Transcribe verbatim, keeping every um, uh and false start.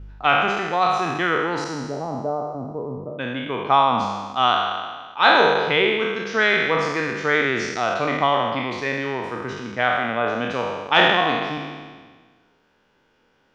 Uh, Christian Watson, Garrett Wilson, John Dawson, and Nico Collins. Uh, I'm okay with the trade. Once again, the trade is uh, Tony Pollard and Deebo Samuel for Christian McCaffrey and Elijah Mitchell. I'd probably keep